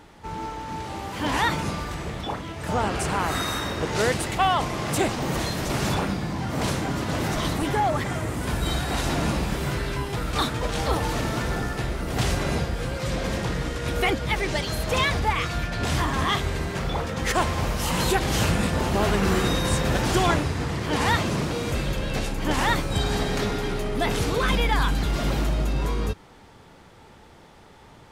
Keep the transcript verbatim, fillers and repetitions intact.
Clouds high, the birds call. Off we go. Then everybody stand back. Falling leaves, adorn. Let's light it up.